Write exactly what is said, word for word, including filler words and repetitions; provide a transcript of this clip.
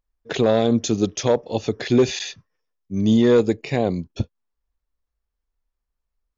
climbed to the top of a cliff near the camp.